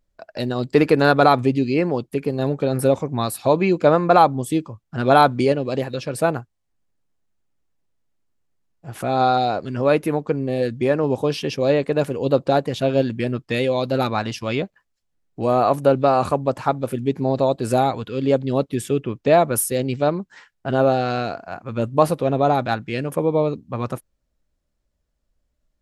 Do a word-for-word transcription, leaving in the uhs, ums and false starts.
انا قلت لك ان انا بلعب فيديو جيم، وقلت لك ان انا ممكن انزل اخرج مع اصحابي، وكمان بلعب موسيقى، انا بلعب بيانو بقالي حداشر سنة. فمن هوايتي ممكن البيانو، بخش شوية كده في الأوضة بتاعتي، أشغل البيانو بتاعي وأقعد ألعب عليه شوية، وأفضل بقى أخبط حبة في البيت. ماما تقعد تزعق وتقول لي يا ابني وطي صوت وبتاع، بس يعني فاهم، أنا ب- بتبسط وأنا بلعب على البيانو، فببقى